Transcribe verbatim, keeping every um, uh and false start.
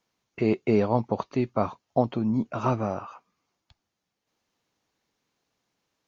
et est remporté par Anthony Ravard.